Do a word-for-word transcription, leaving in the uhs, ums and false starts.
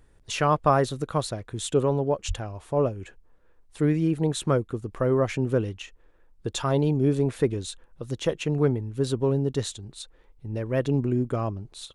The sharp eyes of the Cossack who stood on the watchtower followed, through the evening smoke of the pro-Russian village, the tiny moving figures of the Chechen women visible in the distance in their red and blue garments.